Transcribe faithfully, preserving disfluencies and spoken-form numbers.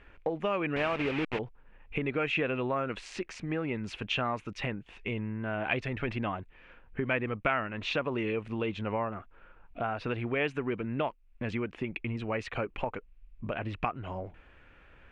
Although in reality a Liberal, he negotiated a loan of six millions for Charles the Tenth in uh, eighteen twenty-nine, who made him a baron and chevalier of the Legion of Honour, uh, so that he wears the ribbon not, as you would think, in his waistcoat pocket, but at his buttonhole.